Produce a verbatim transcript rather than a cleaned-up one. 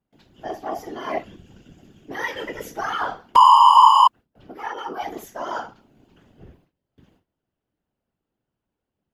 First person, no. No, look at the scar. Look how I wear the scar.